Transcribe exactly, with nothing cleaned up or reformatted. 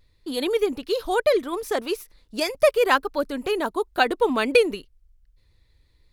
ఎనిమిదింటికి hotel room service ఎంతకీ రాకపోతుంటే నాకు కడుపు మండింది.